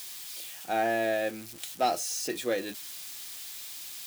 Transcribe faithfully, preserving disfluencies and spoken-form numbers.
Um, that's situated